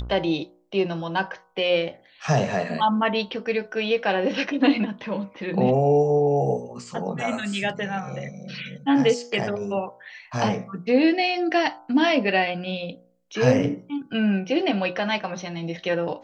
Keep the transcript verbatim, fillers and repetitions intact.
たりっていうのもなくて、はいはいはあい。んまり極力家から出たくないなって思ってるんです。おー、そう暑いのなんす苦手なので。ね。なんですけど、確かに。はあの、い。じゅうねんが前ぐらいに、10はい。年、うん、じゅうねんもいかないかもしれないんですけど、